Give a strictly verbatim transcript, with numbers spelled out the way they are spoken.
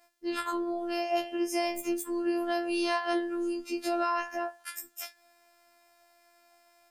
L'amore è presente pure una via a lui intitolata.